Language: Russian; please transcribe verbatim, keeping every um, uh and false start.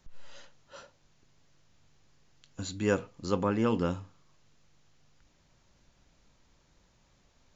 сбер заболел да